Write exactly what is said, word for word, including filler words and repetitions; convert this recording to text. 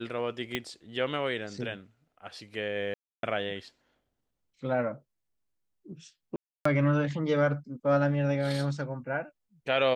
el Robotikids, yo me voy a ir en sí. tren, así que rayéis. Claro. Para que no nos dejen llevar toda la mierda que vayamos a comprar. Claro,